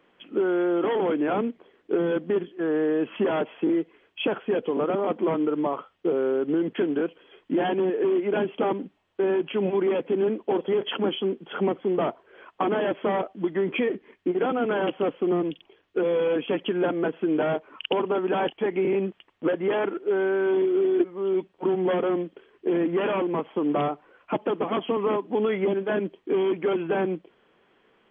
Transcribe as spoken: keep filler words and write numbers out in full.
e, rol oynayan e, bir e, siyasi şahsiyet olarak adlandırmak e, mümkündür. Yani e, İran İslam e, Cumhuriyeti'nin ortaya çıkmasın, çıkmasında anayasa, bugünkü İran Anayasası'nın e, şekillenmesinde, orada vilayet fekihin ve diğer e, kurumların e, yer almasında, hatta daha sonra bunu yeniden e, gözden